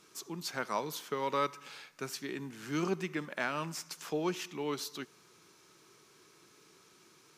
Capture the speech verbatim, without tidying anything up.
das uns herausfordert, dass wir in würdigem Ernst, furchtlos durch